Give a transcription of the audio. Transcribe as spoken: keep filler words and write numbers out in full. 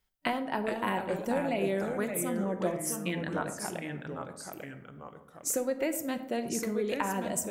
And I will and add I will a third add layer, third with layer some more dots in another color. In another color. So with this method, you so can really add as